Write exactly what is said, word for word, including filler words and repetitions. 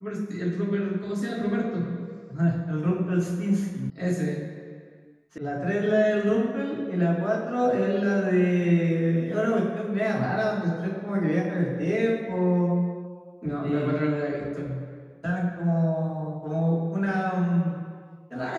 El Robert, ¿cómo se llama? Roberto. El Rumpelstiltskin. Ese. La tres es la del Rumpel y la cuatro es la de... Es una cuestión media rara, donde se como que viajan en el tiempo. No, y... la cuatro no la he visto. Están como, como una... Rara